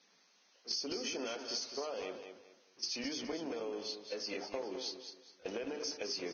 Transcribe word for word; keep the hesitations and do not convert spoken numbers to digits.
The solution I've described is to use Windows as your host and Linux as your